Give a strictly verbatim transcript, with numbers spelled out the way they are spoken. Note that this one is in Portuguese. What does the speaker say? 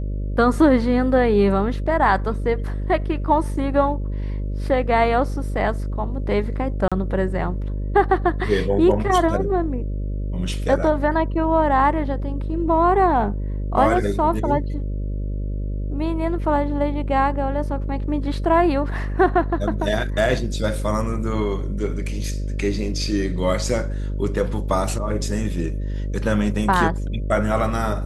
Estão surgindo aí, vamos esperar, torcer para que consigam chegar aí ao sucesso, como teve Caetano, por exemplo. É, vamos, E vamos esperar. caramba, amigo, Vamos eu esperar. tô vendo aqui o horário, eu já tenho que ir embora. Olha Olha só, falar aí, de. Menino, falar de Lady Gaga, olha só como é que me distraiu. é, é, a gente vai falando do, do, do que, a gente do que a gente gosta, o tempo passa, a gente nem vê. Eu também tenho que ir Passa. com panela na,